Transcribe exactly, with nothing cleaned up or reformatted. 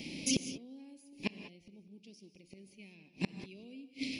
Agradecemos mucho su presencia aquí hoy.